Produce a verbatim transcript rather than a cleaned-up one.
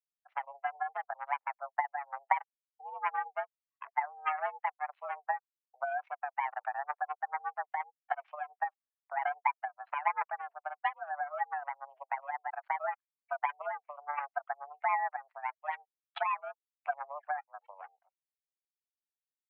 Lamentablemente, poner la facultad de aumentar mínimamente hasta un noventa por ciento de ese total. Recordemos que en este momento están trescientos cuarenta pesos. Hablamos con el secretario de Gobierno de la Municipalidad de Rosario, que también firmó este comunicado, don Sebastián Chávez, que nos dijo lo siguiente.